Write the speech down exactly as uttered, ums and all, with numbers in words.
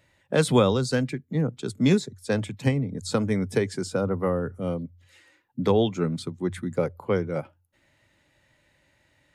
as well as, enter, you know, just music. It's entertaining. It's something that takes us out of our um, doldrums, of which we got quite a